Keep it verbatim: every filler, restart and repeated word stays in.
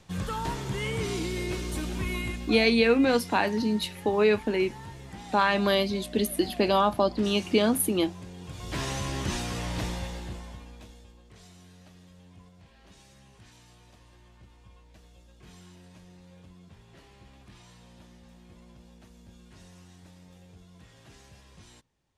E aí eu e meus pais, a gente foi, eu falei, pai, mãe, a gente precisa de pegar uma foto minha criancinha.